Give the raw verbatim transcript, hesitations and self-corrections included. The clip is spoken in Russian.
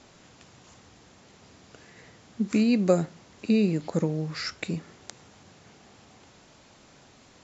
биба и игрушки